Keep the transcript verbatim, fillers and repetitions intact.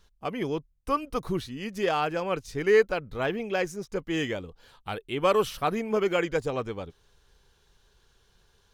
আমি অত্যন্ত খুশি যে আজ আমার ছেলে তার ড্রাইভিং লাইসেন্সটা পেয়ে গেল আর এবার ও স্বাধীনভাবে গাড়িটা চালাতে পারবে।